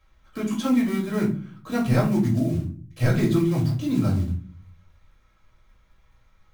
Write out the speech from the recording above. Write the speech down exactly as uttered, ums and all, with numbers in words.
그리고 초창기 교회들은 그냥 계약록이고 계약의 예정 기간 묶인 인간이에요.